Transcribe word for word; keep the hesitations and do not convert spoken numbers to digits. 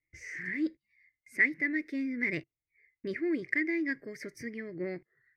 はい。埼玉県生まれ、日本医科大学を卒業後、